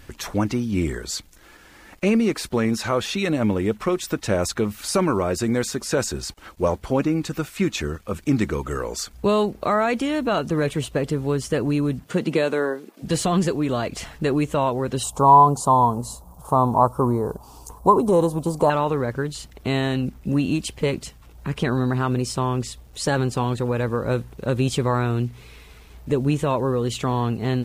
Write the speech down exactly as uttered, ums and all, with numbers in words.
for twenty years. Amy explains how she and Emily approached the task of summarizing their successes while pointing to the future of Indigo Girls. Well, our idea about the retrospective was that we would put together the songs that we liked, that we thought were the strong songs from our career. What we did is we just got all the records, and we each picked, I can't remember how many songs, seven songs or whatever, of, of each of our own that we thought were really strong. And